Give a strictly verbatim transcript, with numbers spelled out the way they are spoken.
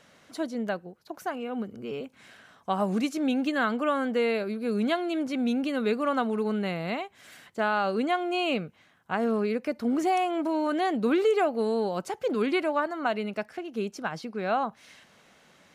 쳐진다고 속상해요 문기. 아, 우리 집 민기는 안 그러는데 이게 은양님 집 민기는 왜 그러나 모르겠네. 자, 은양님, 아유, 이렇게 동생분은 놀리려고, 어차피 놀리려고 하는 말이니까 크게 개의치 마시고요.